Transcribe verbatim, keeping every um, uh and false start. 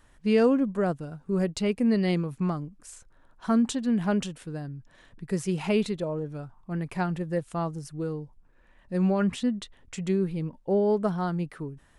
The older brother, who had taken the name of Monks, hunted and hunted for them because he hated Oliver on account of their father's will, and wanted to do him all the harm he could.